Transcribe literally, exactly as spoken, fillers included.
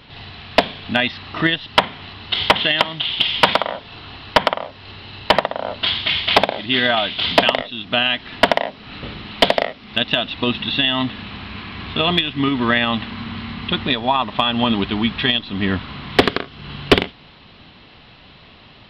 Nice crisp sound. You can hear how it bounces back. That's how it's supposed to sound. So let me just move around. It took me a while to find one with a weak transom here.